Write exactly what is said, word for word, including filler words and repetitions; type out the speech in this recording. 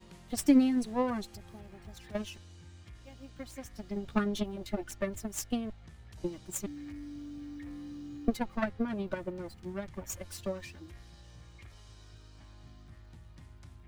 Justinian's wars depleted his treasure, yet he persisted in plunging into expensive schemes at the same time to collect money by the most reckless extortion.